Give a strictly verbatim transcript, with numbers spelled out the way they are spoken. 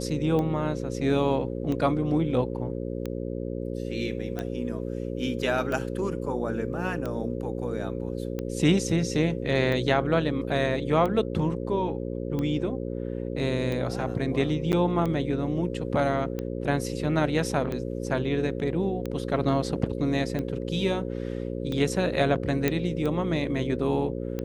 idiomas, ha sido un cambio muy loco. Sí, me imagino. ¿Y ya hablas turco o alemán o un poco de ambos? Sí, sí, sí. Eh, ya hablo alem- eh, yo hablo turco fluido. Eh, o sea, Ah, aprendí el wow. idioma, me ayudó mucho para transicionar, ya sabes, salir de Perú, buscar nuevas oportunidades en Turquía. Y esa, al aprender el idioma me, me ayudó